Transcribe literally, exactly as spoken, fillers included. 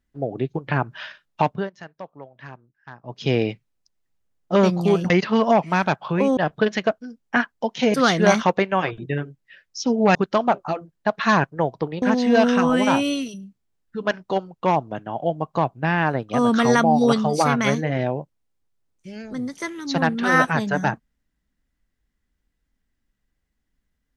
หมูที่คุณทำพอเพื่อนฉันตกลงทำอ่ะโอเคเออเป็นไงคุณไอ้เธอออกมาแบบเฮ้ยโอ้นะเพื่อนฉันก็อืมอ่ะโอเคสวยไหมเชื่อเขาไปหน่อยนึงสวยคุณต้องแบบเอาหน้าผากโหนกตรงนี้โอ้ถ้าเชื่อเขาอ่ะยคือมันกลมกล่อมอ่ะเนาะองค์ประกอบหน้าอะไรเออเงี้ยเหมันมันละเขามองมุนแล้วเขาใช่ไหมวางไว้แล้วอืมมันน่าจะละฉะนั้นเธอมุนมากเลยนะอาจจะแบบ